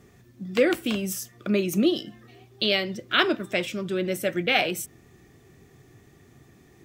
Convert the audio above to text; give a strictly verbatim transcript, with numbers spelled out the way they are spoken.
their fees amaze me. And I'm a professional doing this every day.